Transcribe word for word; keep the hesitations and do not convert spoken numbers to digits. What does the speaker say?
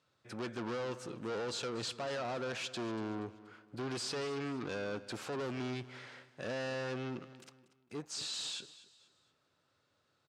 with the world will also inspire others to do the same, uh, to follow me, and it's